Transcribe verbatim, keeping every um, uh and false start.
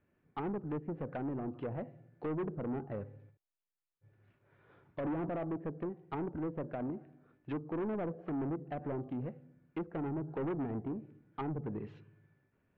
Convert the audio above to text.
आंध्र प्रदेश की सरकार ने लॉन्च किया है कोविड फर्मा ऐप। और यहां पर आप देख सकते हैं आंध्र प्रदेश सरकार ने जो कोरोना वायरस से संबंधित ऐप लॉन्च की है, इसका नाम है कोविड नाइन्टीन आंध्र प्रदेश।